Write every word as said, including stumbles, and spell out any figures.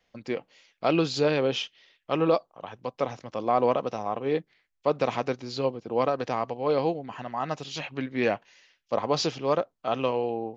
انت. قال له ازاي يا باشا؟ قال له لا. راحت بطه راحت مطلعه الورق بتاع العربيه. اتفضل يا حضره الضابط، الورق بتاع بابايا اهو، ما احنا معانا ترشيح بالبيع. فراح بص في الورق قال له